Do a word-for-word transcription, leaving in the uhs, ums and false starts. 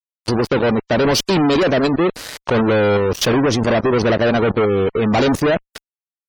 Por supuesto, conectaremos inmediatamente con los servicios informativos de la cadena COPE en Valencia